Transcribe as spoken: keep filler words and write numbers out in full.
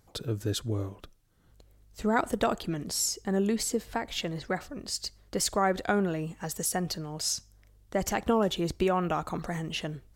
of this world. Throughout the documents, an elusive faction is referenced, described only as the Sentinels. Their technology is beyond our comprehension.